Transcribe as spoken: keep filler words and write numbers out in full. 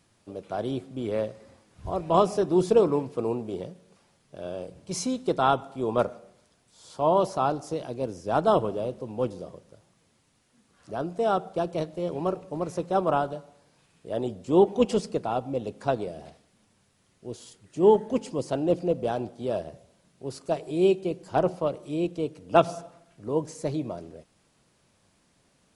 में तारीख भी है और बहुत से दूसरे उलूम फ़नून भी हैं। किसी किताब की उम्र सौ साल से अगर ज़्यादा हो जाए तो मौजज़ा होता है। जानते हैं आप क्या कहते हैं? उम्र उम्र से क्या मुराद है? यानी जो कुछ उस किताब में लिखा गया है, उस जो कुछ मुसन्निफ ने बयान किया है, उसका एक एक हर्फ और एक एक लफ्ज़ लोग सही मान रहे हैं।